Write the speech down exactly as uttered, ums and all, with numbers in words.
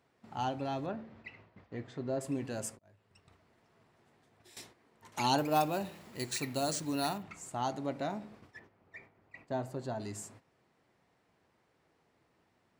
Are बराबर एक सौ दस मीटर स्क्वायर। आर बराबर एक सौ दस गुना सात बटा चार सौ चालीस।